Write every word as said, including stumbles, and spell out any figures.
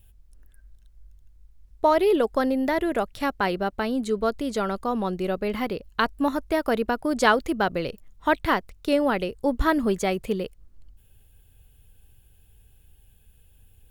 ପରେ ଲୋକନିନ୍ଦାରୁ ରକ୍ଷା ପାଇବା ପାଇଁ ଯୁବତୀ ଜଣକ ମନ୍ଦିର ବେଢ଼ାରେ ଆତ୍ମହତ୍ୟା କରିବାକୁ ଯାଉଥିବାବେଳେ ହଠାତ୍ କେଉଁଆଡେ ଉଭାନ ହୋଇଯାଇଥିଲେ ।